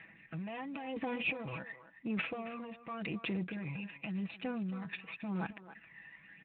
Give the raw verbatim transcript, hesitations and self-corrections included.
A man dies on shore. You follow his body to the grave, and the stone marks the spot.